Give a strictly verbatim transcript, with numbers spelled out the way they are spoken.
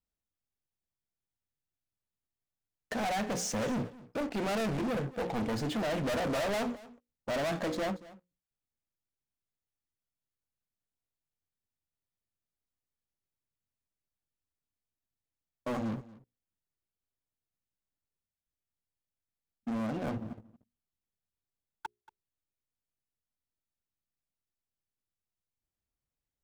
Caraca, sério? Pô, que maravilha. Pô, compensa demais. Bora, bora lá. Bora marcar de lá. Aham. Olha.